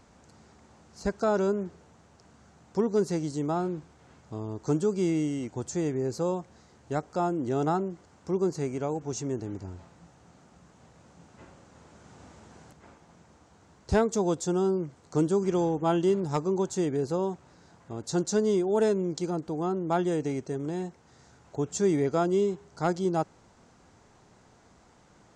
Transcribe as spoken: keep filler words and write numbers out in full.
색깔은 붉은색이지만 어, 건조기 고추에 비해서 약간 연한 붉은색이라고 보시면 됩니다. 태양초 고추는 건조기로 말린 화근 고추에 비해서 어, 천천히 오랜 기간 동안 말려야 되기 때문에 고추의 외관이 각이 나